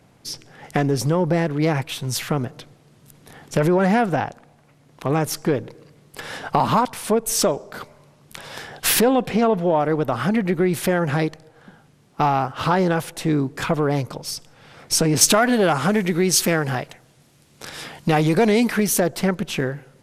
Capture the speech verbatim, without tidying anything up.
and there's no bad reactions from it. Does everyone have that? Well, that's good. A hot foot soak. Fill a pail of water with one hundred degree Fahrenheit, uh, high enough to cover ankles. So you started at one hundred degrees Fahrenheit. Now you're going to increase that temperature